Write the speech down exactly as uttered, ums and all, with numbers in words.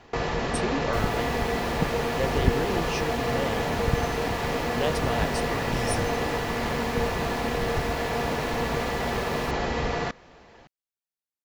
too early that they really shouldn't make. And that's my experience.